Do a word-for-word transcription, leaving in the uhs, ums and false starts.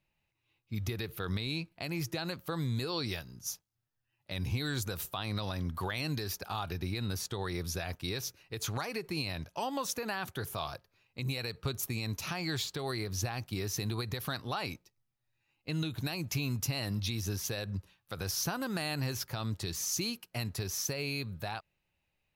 He did it for me, and he's done it for millions. And here's the final and grandest oddity in the story of Zacchaeus. It's right at the end, almost an afterthought, and yet it puts the entire story of Zacchaeus into a different light. In Luke nineteen ten, Jesus said, "For the Son of Man has come to seek and to save that